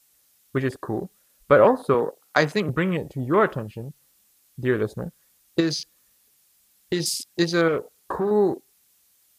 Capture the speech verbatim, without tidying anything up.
which is cool. But also, I think bringing it to your attention, dear listener, is is is a cool